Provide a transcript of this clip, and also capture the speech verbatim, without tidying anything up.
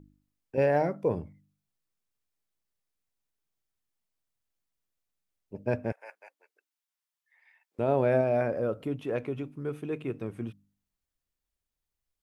É, pô. Não, é, é, é o que eu, di- é que eu digo pro meu filho aqui. Eu tenho um filho